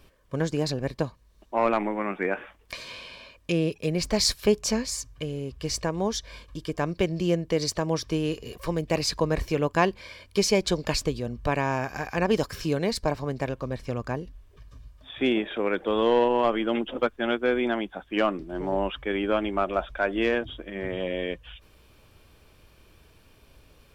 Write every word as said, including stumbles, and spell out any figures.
Buenos días, Alberto. Hola, muy buenos días. Eh, en estas fechas eh, que estamos y que tan pendientes estamos de fomentar ese comercio local, ¿qué se ha hecho en Castellón? Para, ¿Han habido acciones para fomentar el comercio local? Sí, sobre todo ha habido muchas acciones de dinamización. Hemos querido animar las calles, eh,